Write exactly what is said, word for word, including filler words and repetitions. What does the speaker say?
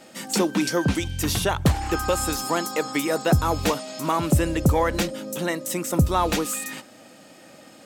So we hurry to shop. The buses run every other hour. Mom's in the garden planting some flowers.